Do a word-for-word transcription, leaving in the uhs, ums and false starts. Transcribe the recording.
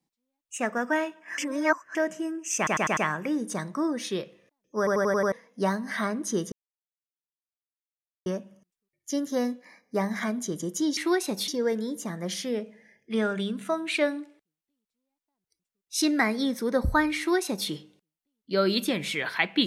小乖乖，欢迎收听小小小丽讲故事。我我我我杨涵姐姐，今天杨涵姐姐继续说下去，为你讲的是柳林风声。心满意足的欢说下去。有一件事还必